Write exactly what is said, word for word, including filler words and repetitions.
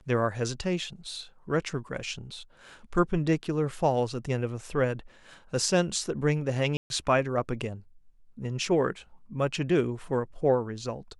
There are hesitations, retrogressions, perpendicular falls at the end of a thread, ascents that bring the hanging spider up again. In short, much ado for a poor result.